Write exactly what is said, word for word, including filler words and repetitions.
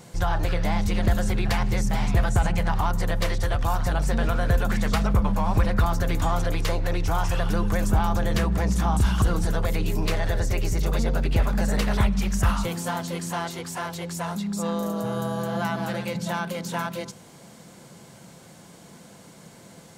Start nigga dash, you can never see me back this fast. Never thought I'd get the arc to the finish to the park. Till I'm sipping on a little Christian brother from afar. With a cost, let me pause, let me think, let me draw. To the blueprints raw, but the new prints tall. Clue to the way that you can get out of a sticky situation. But be careful cause a nigga like jigsaw. Jigsaw, jigsaw, jigsaw, jigsaw, jigsaw. Ooh, I'm gonna get y'all, get y'all, get